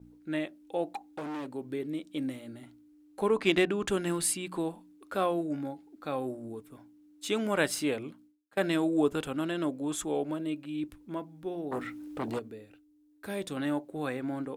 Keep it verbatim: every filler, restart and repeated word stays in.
ne ok onego bed ni inene. Koro kinde duto ne osiko ka oumo ka owuotho. Chieng' moro achiel kane owuotho to noneno guswa manigi yip mabor to jaber. Kae to ne okwoye mondo